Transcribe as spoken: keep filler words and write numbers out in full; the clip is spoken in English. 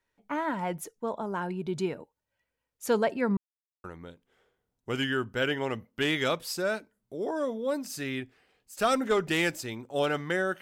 ads will allow you to do. So let your tournament, whether you're betting on a big upset or a one seed, it's time to go dancing on America